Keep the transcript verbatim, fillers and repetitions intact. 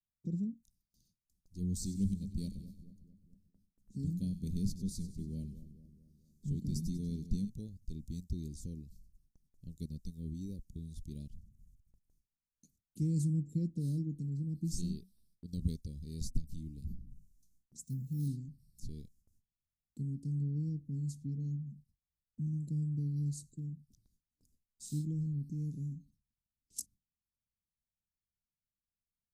¿Por qué? Llevo siglos en la tierra. ¿Sí? Nunca envejezco, siempre igual. Soy okay. testigo del tiempo, del viento y del sol. Aunque no tengo vida, puedo inspirar. ¿Qué es un objeto o algo? ¿Tenés una pista? Sí, un objeto, es tangible. Es tangible. Sí. Que no tengo vida, puedo inspirar. Nunca envejezco. Siglos en la tierra.